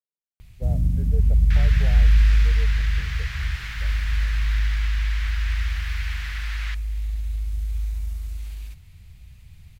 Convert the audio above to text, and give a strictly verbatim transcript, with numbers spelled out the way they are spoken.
Well, there's a pipeline and there are some things that need to be done.